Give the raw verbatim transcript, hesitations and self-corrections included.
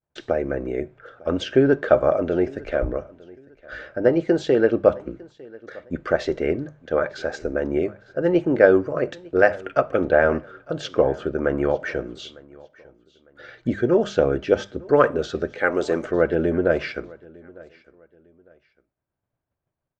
display menu, unscrew the cover underneath the camera, and then you can see a little button. You press it in to access the menu, and then you can go right, left, up and down and scroll through the menu options. You can also adjust the brightness of the camera's infrared illumination.